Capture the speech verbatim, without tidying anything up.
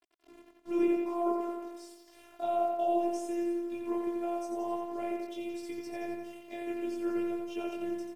really our purpose. Uh, all have sinned and broken God's law, right? James two ten, and are deserving of judgment.